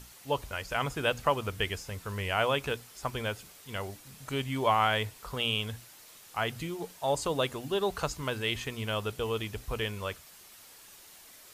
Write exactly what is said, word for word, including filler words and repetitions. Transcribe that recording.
look nice. Honestly, that's probably the biggest thing for me. I like a, something that's, you know, good U I, clean. I do also like a little customization, you know, the ability to put in like